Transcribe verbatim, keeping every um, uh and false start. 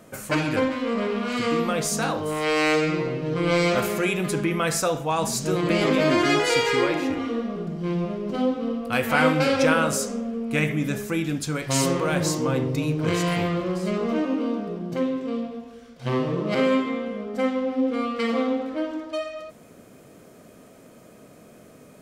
freedom to be myself. A freedom to be myself while still being in a good situation. I found that jazz gave me the freedom to express my deepest feelings.